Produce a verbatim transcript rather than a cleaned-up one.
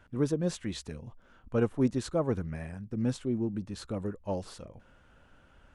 There is a mystery still, but if we discover the man, the mystery will be discovered also.